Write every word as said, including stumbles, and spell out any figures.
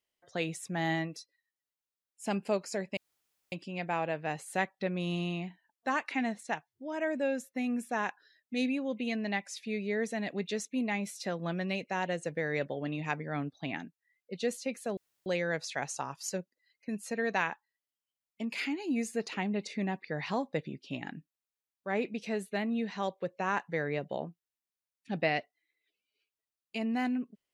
replacement. Some folks are th- thinking about a vasectomy, that kind of stuff. What are those things that maybe will be in the next few years? And it would just be nice to eliminate that as a variable when you have your own plan. It just takes a layer of stress off. So consider that and kind of use the time to tune up your health if you can, right? Because then you help with that variable a bit. And then